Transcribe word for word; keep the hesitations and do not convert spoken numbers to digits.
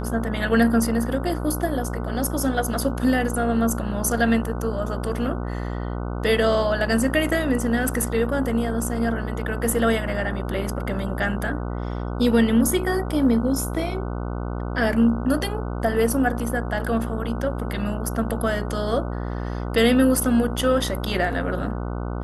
O sea, también algunas canciones, creo que justo las que conozco son las más populares, nada más como Solamente tú o Saturno. Pero la canción que ahorita me mencionabas que escribió cuando tenía doce años, realmente creo que sí la voy a agregar a mi playlist porque me encanta. Y bueno, y música que me guste. A ver, no tengo tal vez un artista tal como favorito porque me gusta un poco de todo. Pero a mí me gusta mucho Shakira, la verdad.